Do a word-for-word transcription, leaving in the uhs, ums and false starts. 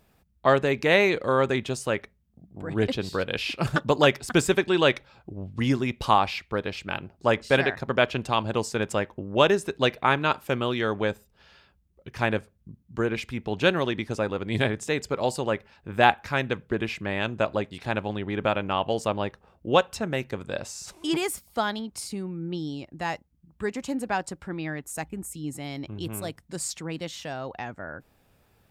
Are they gay or are they just like British? Rich and British? But like specifically like really posh British men. Like sure. Benedict Cumberbatch and Tom Hiddleston. It's like, what is it? Like, I'm not familiar with kind of British people generally because I live in the United States, but also like that kind of British man that like you kind of only read about in novels. I'm like, what to make of this? It is funny to me that Bridgerton's about to premiere its second season. Mm-hmm. It's like the straightest show ever.